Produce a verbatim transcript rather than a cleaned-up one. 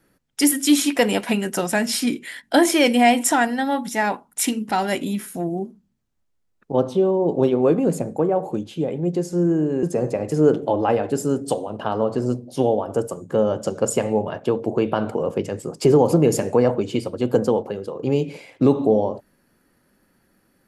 就是继续跟你的朋友走上去，而且你还穿那么比较轻薄的衣服。我就我也我也没有想过要回去啊，因为就是怎样讲呢，就是我来了，就是走完它咯，就是做完这整个整个项目嘛，就不会半途而废这样子。其实我是没有想过要回去什么，就跟着我朋友走，因为如果